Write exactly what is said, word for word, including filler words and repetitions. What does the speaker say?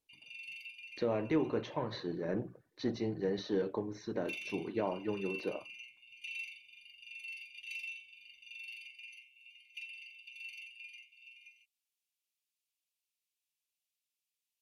这六个创始人至今仍是公司的主要拥有者。